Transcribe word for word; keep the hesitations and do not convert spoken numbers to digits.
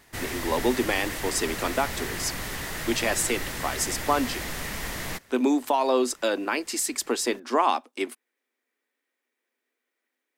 in global demand for semiconductors, which has sent prices plunging. The move follows a ninety-six percent drop in